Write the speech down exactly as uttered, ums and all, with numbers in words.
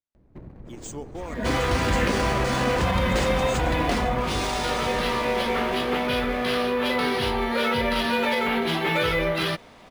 Il suo cuore.